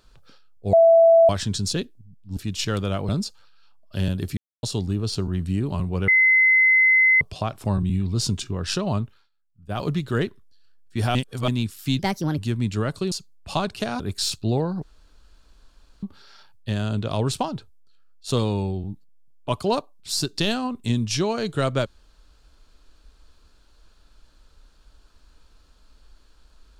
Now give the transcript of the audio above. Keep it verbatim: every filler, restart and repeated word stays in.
or Washington State, if you'd share that out with us. And if you also leave us a review on whatever platform you listen to our show on, that would be great. If you have if any feedback you want to give me directly, podcast, explore, and I'll respond. So buckle up, sit down, enjoy, grab that